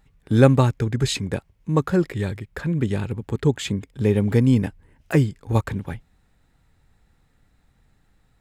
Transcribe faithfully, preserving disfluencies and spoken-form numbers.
ꯂꯝꯕꯥ ꯇꯧꯔꯤꯕꯁꯤꯡꯗ ꯃꯈꯜ ꯀꯌꯥꯒꯤ ꯈꯟꯕ ꯌꯥꯔꯕ ꯄꯣꯠꯊꯣꯛꯁꯤꯡ ꯂꯩꯔꯝꯒꯅꯤꯅ ꯑꯩ ꯋꯥꯈꯟ ꯋꯥꯏ꯫